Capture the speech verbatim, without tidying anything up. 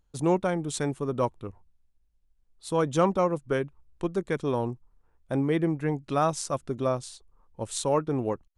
There's no time to send for the doctor. So I jumped out of bed, put the kettle on, and made him drink glass after glass of salt and water.